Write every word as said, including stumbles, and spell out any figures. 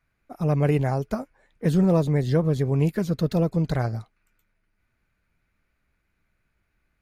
A la Marina Alta és una de les més joves i boniques de tota la contrada.